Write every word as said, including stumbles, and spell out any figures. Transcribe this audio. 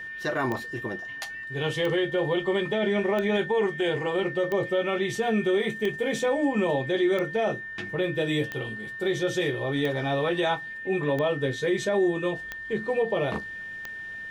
cerramos el comentario. Gracias, Beto. Fue el comentario en Radio Deportes. Roberto Acosta analizando este tres a uno de Libertad frente a Die Strongest. tres a cero había ganado allá, un global de seis a uno. Es como para